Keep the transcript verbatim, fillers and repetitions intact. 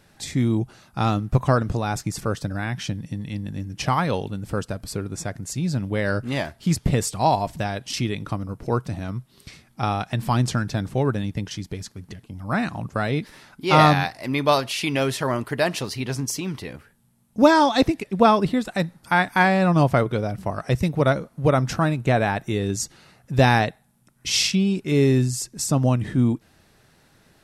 to um, Picard and Pulaski's first interaction in, in, in The Child in the first episode of the second season, where yeah. he's pissed off that she didn't come and report to him. Uh, and finds her in ten forward, and he thinks she's basically dicking around, right? Yeah, um, and meanwhile, she knows her own credentials. He doesn't seem to. Well, I think. Well, here's. I, I. I don't know if I would go that far. I think what I what I'm trying to get at is that she is someone who